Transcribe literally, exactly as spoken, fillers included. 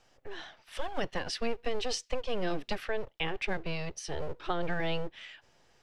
fun with this. We've been just thinking of different attributes and pondering